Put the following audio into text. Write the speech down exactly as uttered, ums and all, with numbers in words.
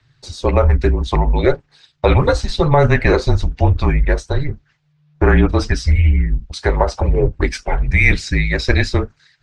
solamente en un solo lugar. Algunas sí son más de quedarse en su punto y ya está ahí, pero hay otras que sí buscan más como expandirse y hacer eso.